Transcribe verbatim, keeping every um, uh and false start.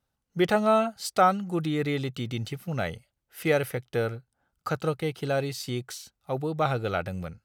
बिथाङा स्टान्ट-गुदि रियेलिटी दिन्थिफुंनाय फेयार फैक्टर: खतरों के खिलाड़ी सिक्स आवबो बाहागो लादोंमोन।